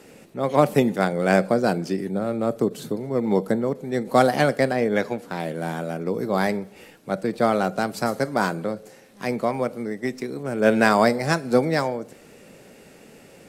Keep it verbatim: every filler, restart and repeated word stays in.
nó có thỉnh thoảng là có giản dị nó nó tụt xuống một, một cái nốt, nhưng có lẽ là cái này là không phải là là lỗi của anh, mà tôi cho là tam sao thất bản thôi. Anh có một cái chữ mà lần nào anh hát giống nhau.